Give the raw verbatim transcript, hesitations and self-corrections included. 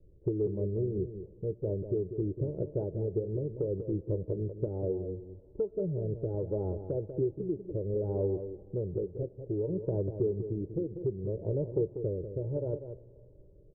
สุเลมานีในการโจมตีทั้งอากาศในเดือนมกราคมปีสองพันสามพวกทหารกล่าวว่าการเสียชีวิตของเรานั่นได้ขัดขวางการโจมตีเพิ่มขึ้นในอนาคตต่อสหรัฐ